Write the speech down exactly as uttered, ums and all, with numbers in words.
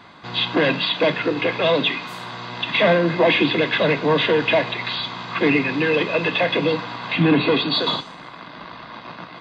spread spectrum technology to counter Russia's electronic warfare tactics, creating a nearly undetectable communication system.